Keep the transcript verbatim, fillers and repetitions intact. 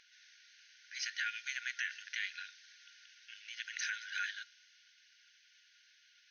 พี่สัญญาว่าพี่จะไม่แตะต้องแกอีกแล้วนี่จะเป็นครั้งสุดท้ายแล้ว